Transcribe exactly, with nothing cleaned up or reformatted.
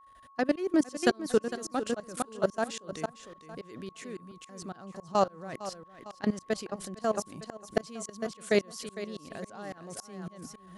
I believe Mister Selms would look as much like a fool as I shall do, if it be true, as my Uncle Harlow writes, and as Betty often tells me, that he is as much afraid of seeing me as I am of seeing him.